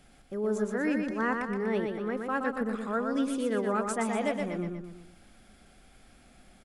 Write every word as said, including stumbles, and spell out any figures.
It was a very black night, and my father could hardly see the rocks ahead of him.